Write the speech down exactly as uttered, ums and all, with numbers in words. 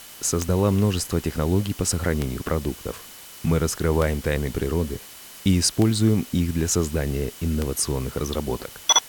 создала множество технологий по сохранению продуктов. Мы раскрываем тайны природы и используем их для создания инновационных разработок.